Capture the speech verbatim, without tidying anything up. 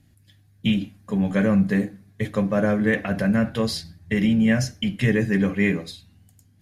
Y, como Caronte, es comparable a Thanatos, Eriñas y Queres de los griegos.